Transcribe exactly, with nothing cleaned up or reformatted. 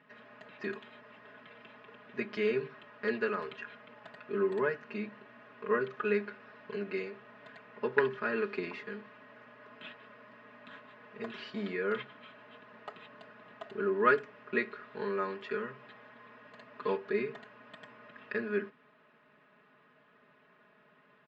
to the game and the launcher. You'll right click right click on game, open file location, and here we'll right click on launcher, copy, and we'll